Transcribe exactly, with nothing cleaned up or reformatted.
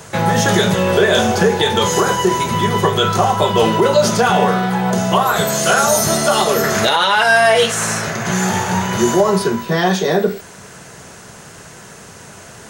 Michigan. Then take in the breathtaking view from the top of the Willis Tower. five thousand dollars. Nice. You've won some cash and a